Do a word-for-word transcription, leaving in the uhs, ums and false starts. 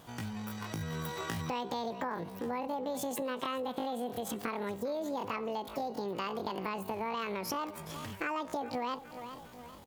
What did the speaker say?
Το εταιρικό. Μπορείτε επίσης να κάνετε χρήση της εφαρμογής για τάμπλετ και κινητά, την κατεβάζετε δωρεάν ως app, αλλά και του app